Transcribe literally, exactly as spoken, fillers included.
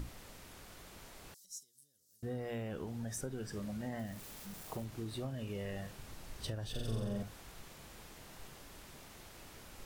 Sì, è vero. Ed è un messaggio che secondo me, in conclusione, che ci ha lasciato